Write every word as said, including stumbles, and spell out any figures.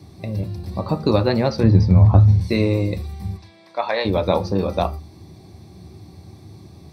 えーまあ、各技にはそれぞれその発生が早い技、遅い技